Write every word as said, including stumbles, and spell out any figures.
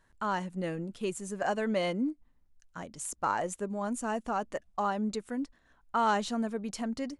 I have known cases of other men. I despised them once. I thought that I'm different. I shall never be tempted.